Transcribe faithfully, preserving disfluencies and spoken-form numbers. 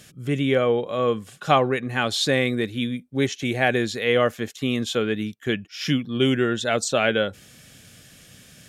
video of Kyle Rittenhouse saying that he wished he had his A R fifteen so that he could shoot looters outside a